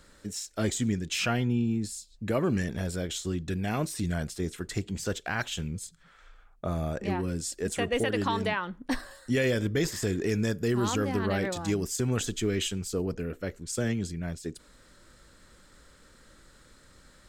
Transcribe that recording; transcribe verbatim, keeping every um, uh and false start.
It's, uh, excuse me, the Chinese government has actually denounced the United States for taking such actions. Uh, yeah. It was, it's so they said to calm in, down. yeah, yeah. They basically said, and that they calm reserve the right everyone. to deal with similar situations. So what they're effectively saying is the United States